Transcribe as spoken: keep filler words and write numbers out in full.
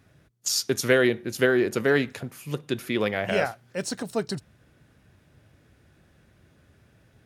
It's, it's very, it's very, it's a very conflicted feeling I have. Yeah, it's a conflicted